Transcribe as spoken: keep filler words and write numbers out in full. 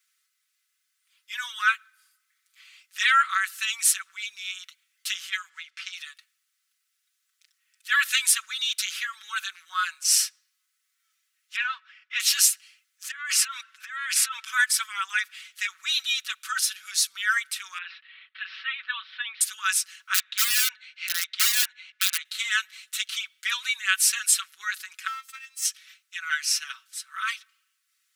You know what? There are things that we need to hear repeated. There are things that we need to hear more than once. You know, it's just, there are some there are some parts of our life that we need the person who's married to us to say those things to us again and again and again to keep building that sense of worth and confidence in ourselves, all right?